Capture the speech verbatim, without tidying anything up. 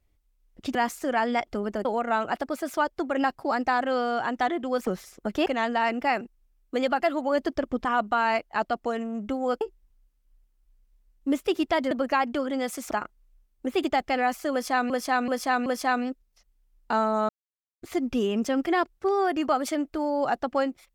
kita rasa ralat tu betul orang ataupun sesuatu berlaku antara antara dua sus, okey, kenalan kan, menyebabkan hubungan tu terputus habis ataupun dua, okay? Mesti kita ada bergaduh dengan seseorang. Mesti kita akan rasa macam macam macam macam uh, sedih, macam kenapa dia buat macam tu, ataupun